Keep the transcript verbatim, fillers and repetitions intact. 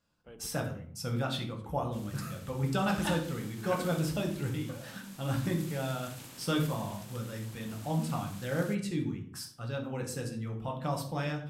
seven. So we've actually got quite a long way to go. But we've done episode three. We've got to episode three. And I think uh, so far, where they've been on time, they're every two weeks. I don't know what it says in your podcast player,